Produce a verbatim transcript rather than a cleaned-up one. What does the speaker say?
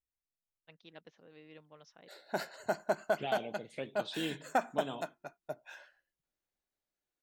tranquila a pesar de vivir en Buenos Aires. Claro, perfecto, sí. Bueno,